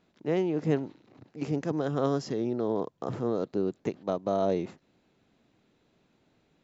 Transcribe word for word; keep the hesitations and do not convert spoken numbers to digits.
then you can you can come my house and you know offer to take baba if